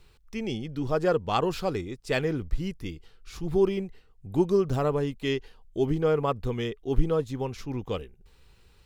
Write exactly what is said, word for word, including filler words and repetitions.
তিনি দুহাজার বারো সালে চ্যানেল ভিতে শুভঋণ গুগল ধারাবাহিকে অভিনয়ের মাধ্যমে অভিনয় জীবন শুরু করেন।